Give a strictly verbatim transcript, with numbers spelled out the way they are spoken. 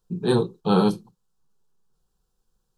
没有，呃，